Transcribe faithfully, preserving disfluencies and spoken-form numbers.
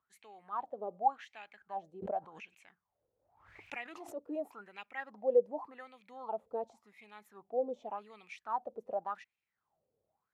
шестого марта в обоих штатах дожди продолжатся. Правительство Квинсленда направит более двух миллионов долларов в качестве финансовой помощи районам штата, пострадавшим